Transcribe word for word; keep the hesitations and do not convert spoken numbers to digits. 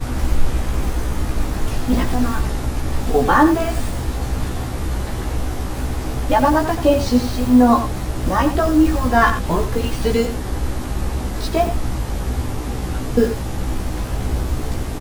皆様、ごばんです。山形県出身の内藤美穂がお送りする「来て」